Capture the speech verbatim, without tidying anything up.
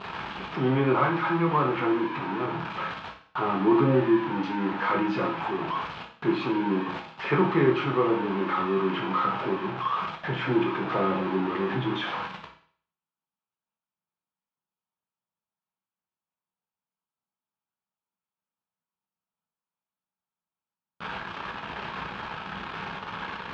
이민을 하려고 하는 사람이 있다면 아, 모든 일이든지 가리지 않고 대신 새롭게 출발하는 각오를 좀 갖고 해주면 좋겠다는 말을 해주고 싶어요.